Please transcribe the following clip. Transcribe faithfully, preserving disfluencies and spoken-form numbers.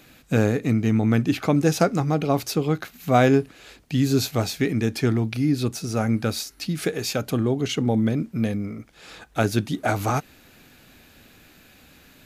äh, in dem Moment. Ich komme deshalb nochmal drauf zurück, weil dieses, was wir in der Theologie sozusagen das tiefe eschatologische Moment nennen, also die Erwartung,